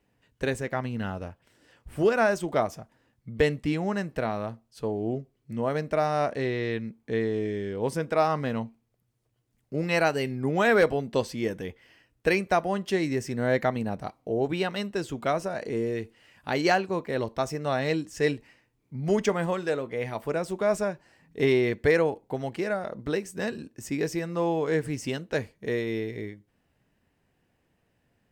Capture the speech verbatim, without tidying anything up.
trece caminatas. Fuera de su casa, veintiuna entradas. So, nueve entradas, eh, eh, once entradas menos. Un era de nueve punto siete. treinta ponches y diecinueve caminatas. Obviamente en su casa eh, hay algo que lo está haciendo a él ser mucho mejor de lo que es afuera de su casa. Eh, pero como quiera, Blake Snell sigue siendo eficiente. Eh,